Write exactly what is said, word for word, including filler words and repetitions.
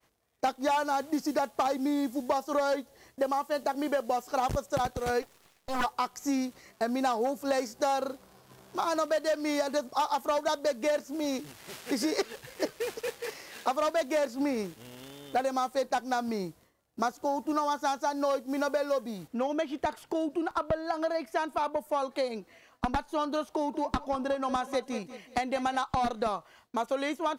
Tak ja na disi dat pai mi fu bos ruit. De man vindt dat mi bij Bosgravenstraat ruit. In actie. En mijn hoofdlijster. Maar nou bij de mi. En de vrouw dat begeert me. A vrouw begeert me. Dat de man vindt dat na mi. Maar school toen was aan nooit meer bij lobby. Nou met je tak school toen een belangrijk zijn voor de bevolking. Omdat zonder school toen akondre no maar zitten. En de man naar orde. Maar zo lees want